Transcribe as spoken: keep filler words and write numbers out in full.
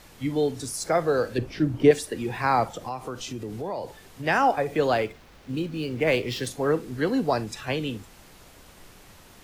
you will discover the true gifts that you have to offer to the world. Now I feel like me being gay is just really one tiny